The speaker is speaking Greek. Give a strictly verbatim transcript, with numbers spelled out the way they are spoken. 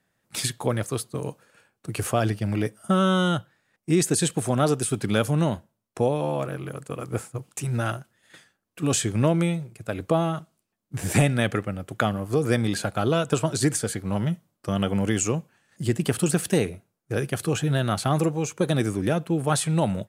Και σηκώνει αυτό το, το κεφάλι και μου λέει «Α, είστε εσείς που φωνάζατε στο τηλέφωνο?» Πω ρε, λέω τώρα, δεν θα, τι να... Του λέω συγγνώμη και τα λοιπά. Δεν έπρεπε να του κάνω αυτό, δεν μίλησα καλά. Τέλος πάντων, ζήτησα συγγνώμη, το αναγνωρίζω, γιατί και αυτός δεν φταίει. Δηλαδή και αυτός είναι ένας άνθρωπος που έκανε τη δουλειά του βάσει νόμου.